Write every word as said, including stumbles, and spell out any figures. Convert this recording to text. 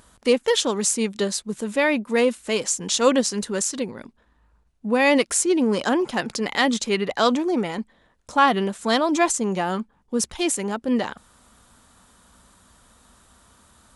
The official received us with a very grave face and showed us into a sitting room, where an exceedingly unkempt and agitated elderly man, clad in a flannel dressing gown, was pacing up and down.